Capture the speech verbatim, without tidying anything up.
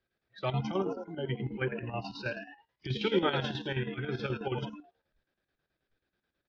So I'm trying to maybe complete the master set. Because surely won't just mean, like as I said before, just